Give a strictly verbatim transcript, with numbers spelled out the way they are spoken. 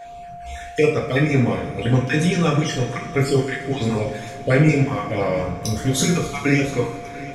Это помимо ремонтадина, обычного противоприкозного, помимо э, флюцидов, таблетков,